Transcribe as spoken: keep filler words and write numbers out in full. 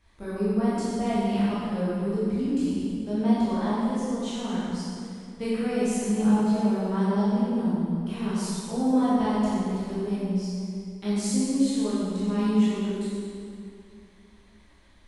where we went to bed in the alcove were the beauty, the mental and physical charms, the grace and the ardeur of my lovely Rome cast all my bad temper to the winds, and soon restored me to my usual good